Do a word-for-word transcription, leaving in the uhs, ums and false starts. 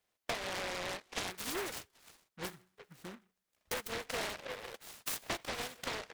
euh, un livre. Mmh. Et donc, euh, je crois quand même